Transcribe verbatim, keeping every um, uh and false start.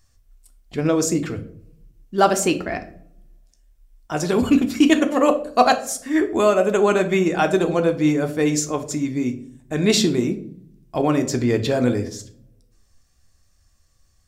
Do you want to know a secret? Love a secret. I didn't want to be in a broadcast world. I didn't want to be, I didn't want to be a face of T V. Initially, I wanted to be a journalist.